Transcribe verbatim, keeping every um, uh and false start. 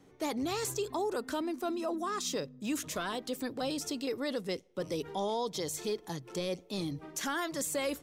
That nasty odor coming from your washer. You've tried different ways to get rid of it, but they all just hit a dead end. Time to save